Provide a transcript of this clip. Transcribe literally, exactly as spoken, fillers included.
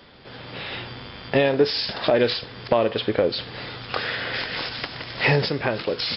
And this, I just bought it just because. And some pamphlets.